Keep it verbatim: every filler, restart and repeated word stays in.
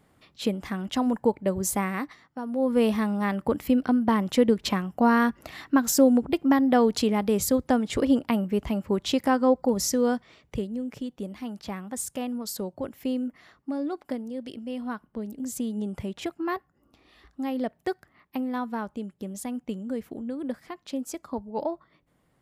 Chiến thắng trong một cuộc đấu giá và mua về hàng ngàn cuộn phim âm bản chưa được tráng qua. Mặc dù mục đích ban đầu chỉ là để sưu tầm chuỗi hình ảnh về thành phố Chicago cổ xưa, thế nhưng khi tiến hành tráng và scan một số cuộn phim, Merlup gần như bị mê hoặc bởi những gì nhìn thấy trước mắt. Ngay lập tức, anh lao vào tìm kiếm danh tính người phụ nữ được khắc trên chiếc hộp gỗ.